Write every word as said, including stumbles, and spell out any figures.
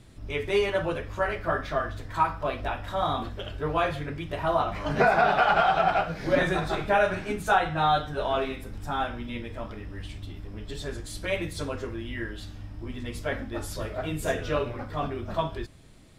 If they end up with a credit card charge to cockbite dot com, their wives are going to beat the hell out of them. Whereas it's kind of an inside nod to the audience at the time we named the company Rooster Teeth. And it just has expanded so much over the years, we didn't expect this like inside joke would come to encompass